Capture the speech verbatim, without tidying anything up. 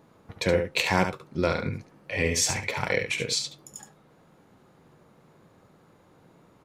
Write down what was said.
Doctor Kaplan, a psychiatrist.